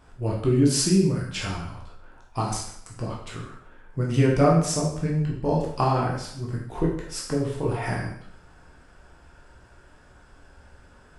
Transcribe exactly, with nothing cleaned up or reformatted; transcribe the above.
"What do you see, my child?" asked the doctor, when he had done something to both eyes with a quick, skillful hand.